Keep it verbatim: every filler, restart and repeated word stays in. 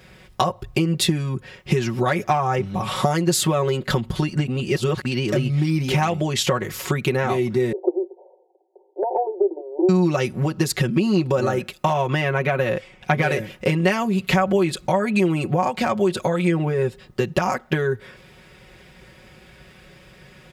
up into his right eye, mm-hmm. behind the swelling, completely immediately. Immediately. Cowboy started freaking out. Yeah, he did. Like what this could mean, but right. like, oh man, I gotta, I gotta. Yeah. And now he Cowboy's arguing while Cowboy's arguing with the doctor.